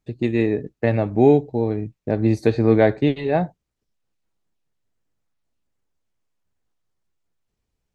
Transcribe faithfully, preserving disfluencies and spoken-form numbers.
aqui de Pernambuco, já visitou esse lugar aqui já?